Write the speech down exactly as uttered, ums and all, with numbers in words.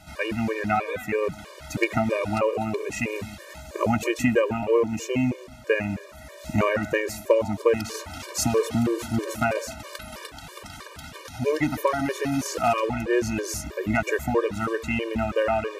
Uh, even when you're not in the field, to become that well-oiled machine. Uh, once you achieve that well-oiled machine, then you know everything falls in place. Slow, smooth, moves fast. When we get the fire missions, uh, what it is is uh, you got your forward observer team. You know they're out in